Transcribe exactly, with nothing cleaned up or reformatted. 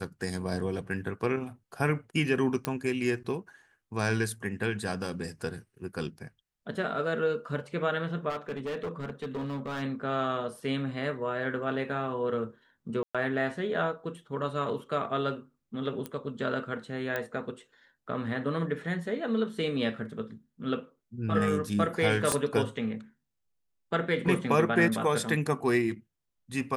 सकते हैं वायर वाला प्रिंटर, पर घर की जरूरतों के लिए तो वायरलेस प्रिंटर ज्यादा बेहतर विकल्प है। अच्छा, अगर खर्च के बारे में सर बात करी जाए तो खर्च दोनों का इनका सेम है, वायर्ड वाले का और जो वायरलेस है, या कुछ थोड़ा सा उसका अलग, मतलब उसका कुछ ज़्यादा खर्च है या इसका कुछ कम है? दोनों में डिफरेंस है या मतलब सेम ही है खर्च, मतलब मतलब नहीं पर जी, पर पेज का वो खर्च जो का, कॉस्टिंग है, पर पेज नहीं कॉस्टिंग के पर बारे में पेज बात कर रहा कॉस्टिंग हूँ। का कोई, जी